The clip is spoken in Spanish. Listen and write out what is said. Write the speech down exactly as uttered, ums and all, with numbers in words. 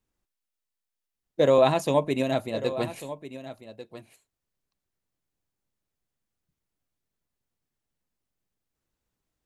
Pero, ajá, son opiniones a final de Pero, ajá, son cuentas. opiniones a final de cuentas.